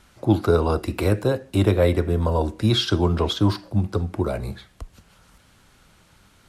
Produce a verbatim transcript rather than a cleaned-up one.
El culte a l'etiqueta era gairebé malaltís segons els seus contemporanis.